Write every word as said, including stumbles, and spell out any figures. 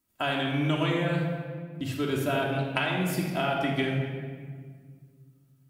eine neue, ich würde sagen einzigartige